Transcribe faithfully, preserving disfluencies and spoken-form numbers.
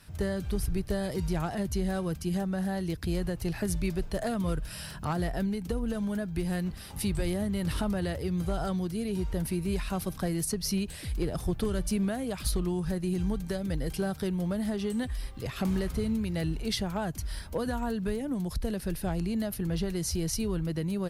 تثبت ادعاءاتها واتهامها لقيادة الحزب بالتآمر على أمن الدولة، منبها في بيان حمل إمضاء مديره التنفيذي حافظ قايد السبسي إلى خطورة ما يحصل هذه المدة من إطلاق ممنهج لحملة من الإشاعات. ودعا البيان مختلف الفاعلين في المجال السياسي والمدني